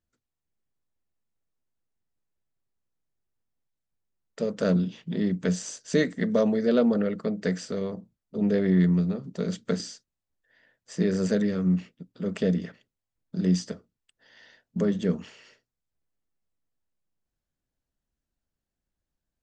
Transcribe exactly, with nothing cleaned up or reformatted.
Total. Y pues sí, que va muy de la mano el contexto donde vivimos, ¿no? Entonces, pues sí, eso sería mm, lo que haría. Listo. Voy yo.